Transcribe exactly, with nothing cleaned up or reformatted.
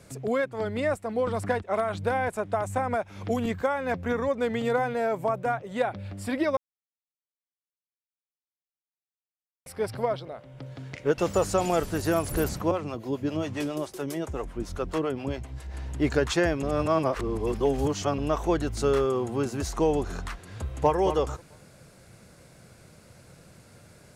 У этого места, можно сказать, рождается та самая уникальная природная минеральная вода Я. Сергей скважина. Это та самая артезианская скважина глубиной девяносто метров, из которой мы и качаем. Она, она, она находится в известковых породах.